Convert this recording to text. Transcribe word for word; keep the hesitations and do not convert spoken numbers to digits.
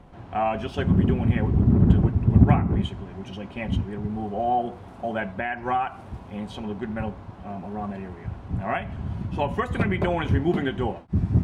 uh, just like what we're doing here with, with, with, with rot, basically, which is like cancer. We got to remove all all that bad rot and some of the good metal um, around that area. All right. So first thing I'm going to be doing is removing the door.